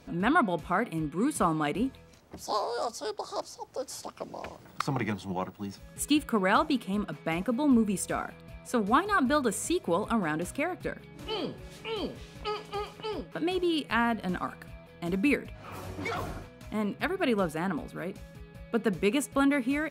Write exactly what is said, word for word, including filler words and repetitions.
A memorable part in Bruce Almighty. Sorry, I seem to have something stuck in my eye. Somebody get him some water, please. Steve Carell became a bankable movie star. So why not build a sequel around his character? Mm, mm, mm, mm, mm. But maybe add an arc and a beard. Go! And everybody loves animals, right? But the biggest blunder here